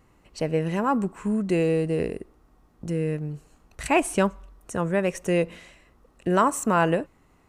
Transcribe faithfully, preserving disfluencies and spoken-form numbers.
J'avais vraiment beaucoup de, de, de pression, si on veut, avec ce lancement-là.